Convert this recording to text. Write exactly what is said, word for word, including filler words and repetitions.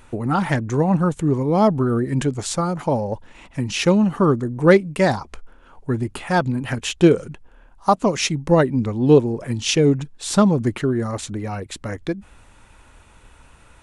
When I had drawn her through the library into the side hall and shown her the great gap where the cabinet had stood, I thought she brightened a little and showed some of the curiosity I expected.